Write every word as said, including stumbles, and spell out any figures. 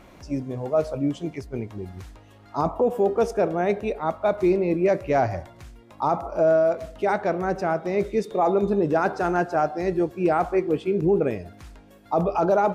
चीज़ में होगा, सोल्यूशन किस में निकलेगी। आपको फोकस करना है कि आपका पेन एरिया क्या है, आप आ, क्या करना चाहते हैं, किस प्रॉब्लम से निजात चाहना चाहते हैं, जो कि आप एक मशीन ढूंढ रहे हैं। अब अगर आप